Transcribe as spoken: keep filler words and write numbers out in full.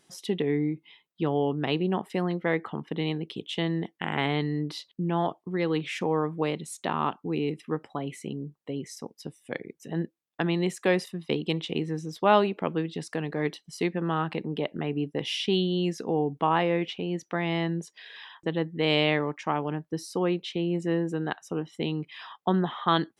to do. You're maybe not feeling very confident in the kitchen and not really sure of where to start with replacing these sorts of foods. And I mean, this goes for vegan cheeses as well. You're probably just going to go to the supermarket and get maybe the Sheese or bio cheese brands that are there, or try one of the soy cheeses and that sort of thing, on the hunt